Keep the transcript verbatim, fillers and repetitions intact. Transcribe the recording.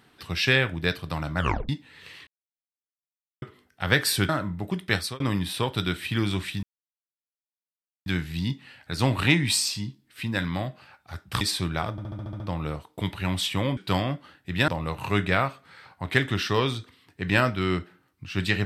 d'être cher ou d'être dans la maladie. Avec ce beaucoup de personnes ont une sorte de philosophie de vie. Elles ont réussi finalement à traiter cela dans leur compréhension du temps, eh bien, dans leur regard, en quelque chose eh bien, de, je dirais